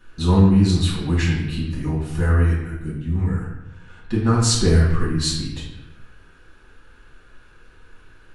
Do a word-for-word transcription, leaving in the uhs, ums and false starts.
His own reasons for wishing to keep the old fairy in a good humor did not spare Pretty's feet.